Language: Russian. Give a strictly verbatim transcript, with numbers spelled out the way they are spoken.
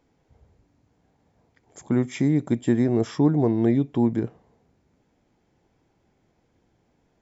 включи екатерина шульман на ютубе